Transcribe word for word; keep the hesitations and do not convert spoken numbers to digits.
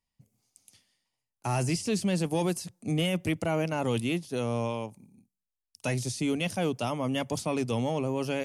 A zistili sme, že vôbec nie je pripravená rodiť, takže si ju nechajú tam a mňa poslali domov, lebo že